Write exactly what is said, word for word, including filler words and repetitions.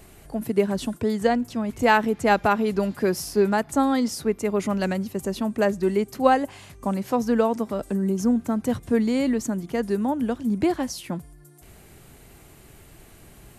Confédération paysanne qui ont été arrêtés à Paris donc ce matin. Ils souhaitaient rejoindre la manifestation place de l'Étoile. Quand les forces de l'ordre les ont interpellés, le syndicat demande leur libération.